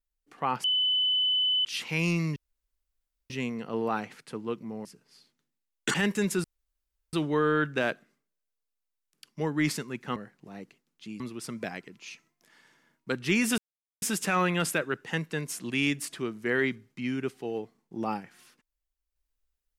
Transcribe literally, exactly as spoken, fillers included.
process, changing a life to look more. Repentance is a word that more recently comes like Jesus with some baggage. But Jesus is telling us that repentance leads to a very beautiful life.